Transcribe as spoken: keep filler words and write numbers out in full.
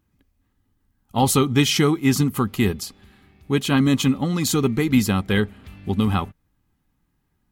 Also, this show isn't for kids, which I mention only so the babies out there will know how